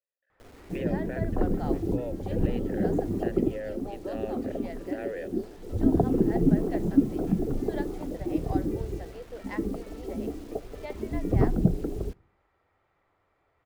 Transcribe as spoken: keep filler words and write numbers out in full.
We affect go later than here in the other scenarios. जो हम घर पर कर सकते हैं, सुरक्षित रहे और हो सके तो एक्टिव भी रहे। कैटरीना कैफ